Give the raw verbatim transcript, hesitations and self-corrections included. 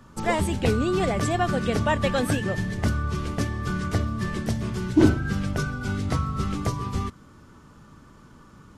Así que el niño la lleva a cualquier parte consigo.